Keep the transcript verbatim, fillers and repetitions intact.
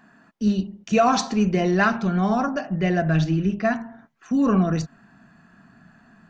I chiostri del lato nord della basilica furono restituiti